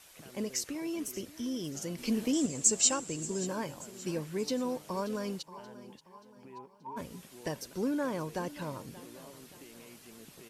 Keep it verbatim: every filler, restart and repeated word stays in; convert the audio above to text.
and experience the ease and convenience of shopping Blue Nile, the original online that's Blue Nile dot com.